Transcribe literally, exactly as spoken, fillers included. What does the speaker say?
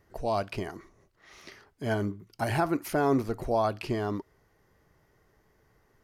quad cam. And I haven't found the quad cam